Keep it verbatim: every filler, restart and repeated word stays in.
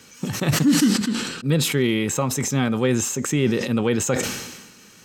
Ministry, Psalm sixty-nine, the way to succeed and the way to suck.